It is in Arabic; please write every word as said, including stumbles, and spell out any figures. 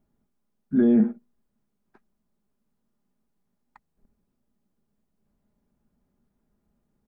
ليه؟